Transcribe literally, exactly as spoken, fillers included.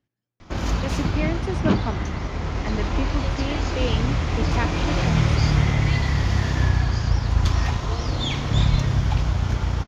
Disappearances were common, and the people feared being recaptured and executed.